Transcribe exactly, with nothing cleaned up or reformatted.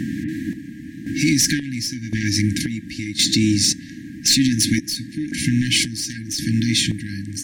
He is currently supervising three PhD students with support from National Science Foundation grants.